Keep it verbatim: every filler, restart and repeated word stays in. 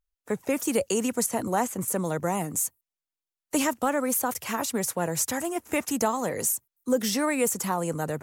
for fifty to eighty percent less than similar brands. They have buttery soft cashmere sweaters starting at fifty dollars, luxurious Italian leather